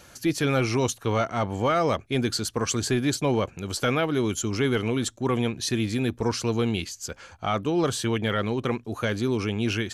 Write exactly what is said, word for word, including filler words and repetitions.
Действительно жесткого обвала. Индексы с прошлой среды снова восстанавливаются, уже вернулись к уровням середины прошлого месяца. А доллар сегодня рано утром уходил уже ниже